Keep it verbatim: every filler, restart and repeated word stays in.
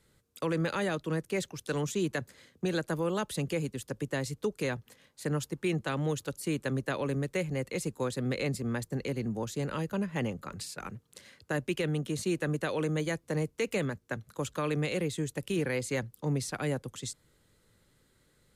Olimme ajautuneet keskusteluun siitä, millä tavoin lapsen kehitystä pitäisi tukea. Se nosti pintaan muistot siitä, mitä olimme tehneet esikoisemme ensimmäisten elinvuosien aikana hänen kanssaan. Tai pikemminkin siitä, mitä olimme jättäneet tekemättä, koska olimme eri syystä kiireisiä omissa ajatuksissa.